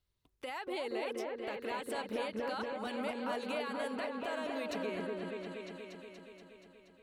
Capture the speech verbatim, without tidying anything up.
तय भेल अछि तकरा सँ भेंट कऽ मन में अलगे आनंदक तरंग उठि गेल।